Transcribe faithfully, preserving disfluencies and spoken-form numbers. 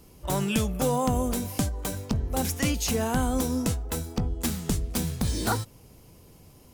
Он любовь повстречал, но